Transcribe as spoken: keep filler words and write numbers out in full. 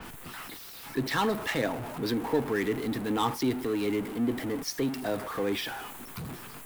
The town of Pale was incorporated into the Nazi-affiliated independent state of Croatia.